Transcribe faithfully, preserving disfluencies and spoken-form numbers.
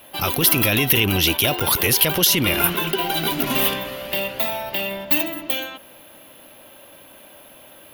Ακούς την καλύτερη μουσική από χτες και από σήμερα.